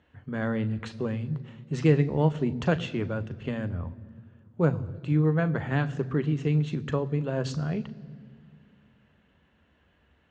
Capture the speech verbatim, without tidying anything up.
Marion explained, is getting awfully touchy about the piano. Well, do you remember half the pretty things you told me last night?